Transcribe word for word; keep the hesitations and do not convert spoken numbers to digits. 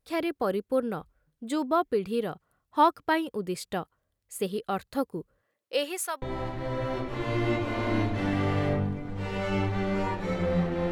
ଶିକ୍ଷାରେ ପରିପୂର୍ଣ୍ଣ ଯୁବପିଢ଼ିର ହକ୍ ପାଇଁ ଉଦ୍ଦିଷ୍ଟ, ସେହି ଅର୍ଥକୁ ଏହିସବୁ